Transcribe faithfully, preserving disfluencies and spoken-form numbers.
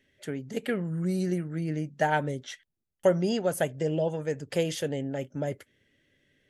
they can really, really damage. For me, it was like the love of education and like my